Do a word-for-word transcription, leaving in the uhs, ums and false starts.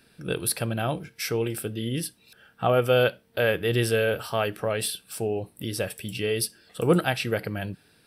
that was coming out, surely, for these. However, uh, it is a high price for these F P G As, so I wouldn't actually recommend